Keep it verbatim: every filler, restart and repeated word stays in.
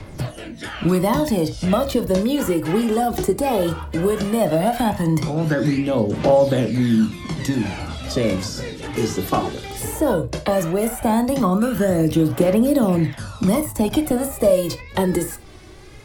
Without it, much of the music we love today would never have happened. All that we know, all that we do, James is the father. So, as we're standing on the verge of getting it on, let's take it to the stage and discuss